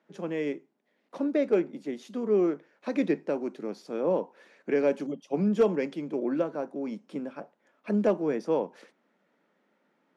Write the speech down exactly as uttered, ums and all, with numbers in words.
전에 컴백을 이제 시도를 하게 됐다고 들었어요. 그래가지고 점점 랭킹도 올라가고 있긴 하, 한다고 해서